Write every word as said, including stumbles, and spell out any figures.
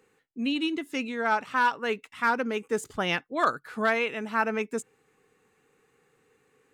needing to figure out how, like, how to make this plant work, right? And how to make this